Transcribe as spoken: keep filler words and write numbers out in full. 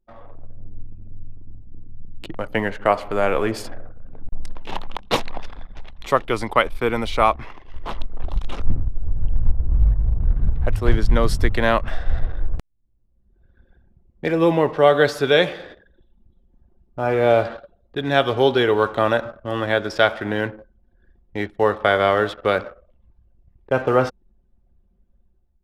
Keep my fingers crossed for that at least. Truck doesn't quite fit in the shop. Had to leave his nose sticking out. Made a little more progress today. I uh, didn't have the whole day to work on it. I only had this afternoon, maybe four or five hours, but got the rest